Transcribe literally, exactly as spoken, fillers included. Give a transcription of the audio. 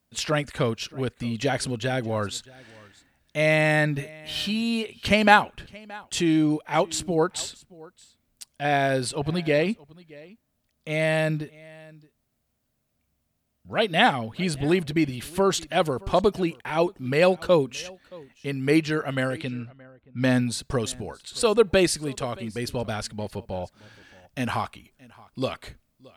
strength coach with the Jacksonville Jaguars. And he came out to Outsports as openly gay. And right now, he's believed to be the first ever publicly out male coach in major American men's pro sports. So they're basically talking baseball, basketball, football, and hockey. Look,